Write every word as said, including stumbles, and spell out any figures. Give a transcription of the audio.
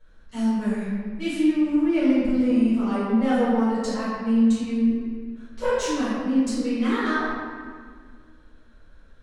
Elmer, if you really believe I never wanted to act mean to you, don't you act mean to me now.